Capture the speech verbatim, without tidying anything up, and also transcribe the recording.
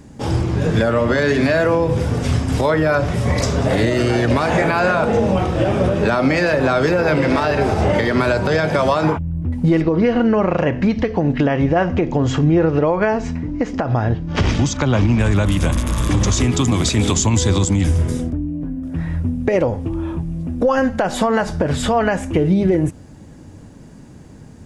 Le robé dinero, joyas y más que nada la vida, la vida de mi madre, que me la estoy acabando. Y el gobierno repite con claridad que consumir drogas está mal. Busca la línea de la vida, ochocientos, novecientos once, dos mil. Pero, ¿cuántas son las personas que viven